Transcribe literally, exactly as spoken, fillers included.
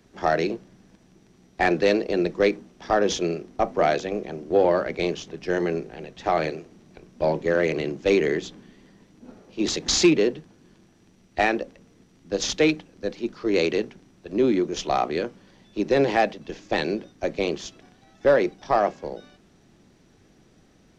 Party, and then in the great partisan uprising and war against the German and Italian and Bulgarian invaders, he succeeded, and the state that he created, the new Yugoslavia, he then had to defend against very powerful